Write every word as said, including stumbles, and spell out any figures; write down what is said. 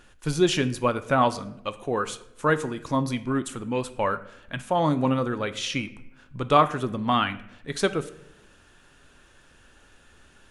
Physicians by the thousand, of course, frightfully clumsy brutes for the most part, and following one another like sheep, but doctors of the mind, except if